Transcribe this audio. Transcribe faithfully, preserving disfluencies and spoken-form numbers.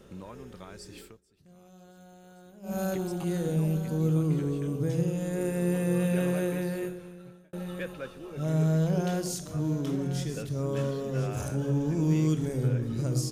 neununddreißig, vierzig Grad. Gibt es auch in Kirche? Werd gleich ruhig.